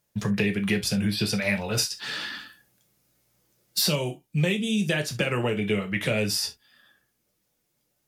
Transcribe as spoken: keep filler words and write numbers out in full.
from David Gibson, who's just an analyst. So maybe that's a better way to do it, because